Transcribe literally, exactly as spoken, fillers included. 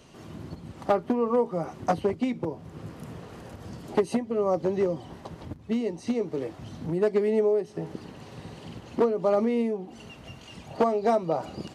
Arturo Rojas, a su equipo, que siempre nos atendió. Bien, siempre. Mirá que vinimos ese. Bueno, para mí, Juan Gamba.